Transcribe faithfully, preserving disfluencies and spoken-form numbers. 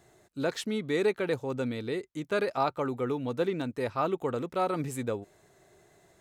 ಲಕ್ಷ್ಮೀ ಬೇರೆ ಕಡೆ ಹೋದ ಮೇಲೆ ಇತರೆ ಆಕಳುಗಳು ಮೊದಲಿನಂತೆ ಹಾಲು ಕೊಡಲು ಪ್ರಾರಂಭಿಸಿದವು.